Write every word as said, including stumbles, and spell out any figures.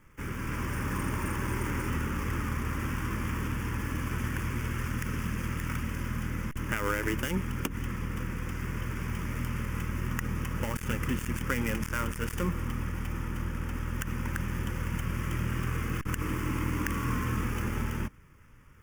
Power everything. Boston Acoustics Premium Sound System.